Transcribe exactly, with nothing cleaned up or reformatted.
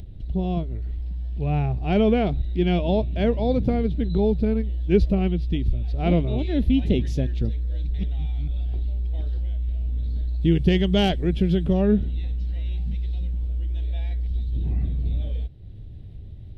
Faulkner. Wow. I don't know. You know, all all the time it's been goaltending. This time it's defense. I don't know. I wonder if he takes Centrum. He would take him back. Richards and Carter.